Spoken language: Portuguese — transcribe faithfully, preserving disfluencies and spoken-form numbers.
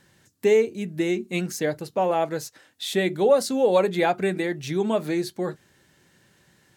T e D em certas palavras. Chegou a sua hora de aprender de uma vez por